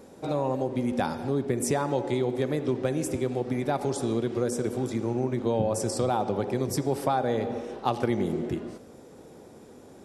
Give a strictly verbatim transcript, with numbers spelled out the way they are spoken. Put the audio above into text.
La mobilità, noi pensiamo che ovviamente urbanistica e mobilità forse dovrebbero essere fusi in un unico assessorato, perché non si può fare altrimenti.